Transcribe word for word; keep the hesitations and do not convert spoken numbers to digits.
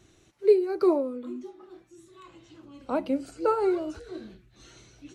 Leah Golden. I can fly.